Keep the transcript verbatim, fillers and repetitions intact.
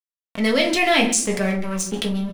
In the winter nights the gardener was beginning